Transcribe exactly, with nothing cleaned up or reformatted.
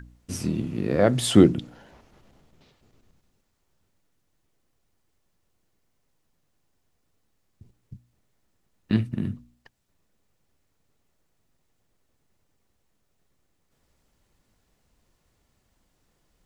E é absurdo. Uhum.